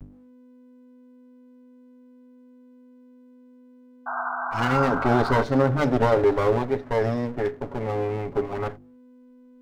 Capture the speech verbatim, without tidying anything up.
Ah, que o sea, eso no es natural, el agua que está ahí, que es como, como una